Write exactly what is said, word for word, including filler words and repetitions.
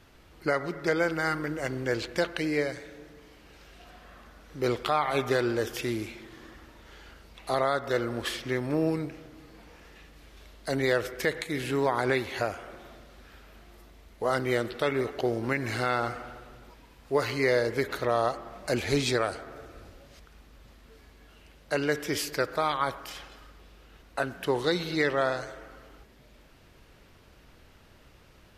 لابد لنا من أن نلتقي بالقاعدة التي أراد المسلمون أن يرتكزوا عليها وأن ينطلقوا منها، وهي ذكرى الهجرة التي استطاعت أن تغير